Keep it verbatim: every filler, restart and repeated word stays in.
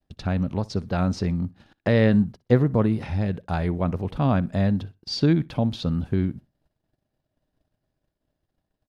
entertainment, lots of dancing, and everybody had a wonderful time. And Sue Thompson, who